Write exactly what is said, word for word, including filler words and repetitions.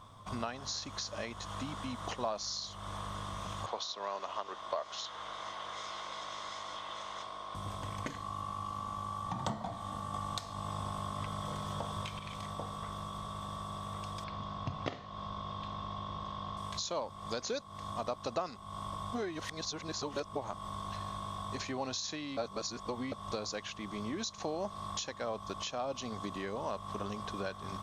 nine six eight D B Plus costs around a hundred bucks. So that's it, adapter done. Your thing is certainly so that boha. If you want to see what this adapter has actually been used for, check out the charging video. I'll put a link to that in